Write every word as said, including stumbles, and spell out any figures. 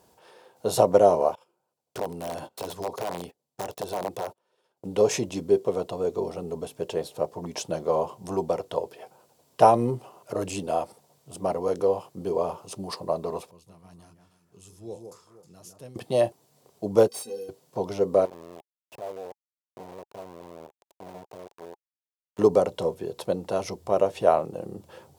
zabrała trumnę ze zwłokami partyzanta do siedziby Powiatowego Urzędu Bezpieczeństwa Publicznego w Lubartowie. Tam rodzina zmarłego była zmuszona do rozpoznawania zwłok. Następnie ubecy pogrzebali ciało w Lubartowie, cmentarzu parafialnym.